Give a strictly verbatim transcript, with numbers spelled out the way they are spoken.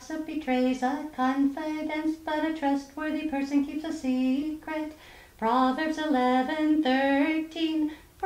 Gossip betrays a confidence, but a trustworthy person keeps a secret. Proverbs eleven thirteen.